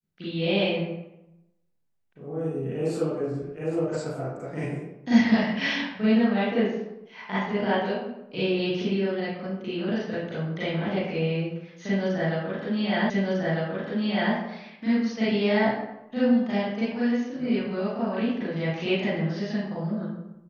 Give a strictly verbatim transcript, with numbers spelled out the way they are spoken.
Bien. Uy, eso es lo que, eso es lo que hace falta. Bueno, Marcos, hace rato he querido hablar contigo respecto a un tema, ya que se nos da la oportunidad. Me gustaría preguntarte cuál es tu videojuego favorito, ya que tenemos eso en común.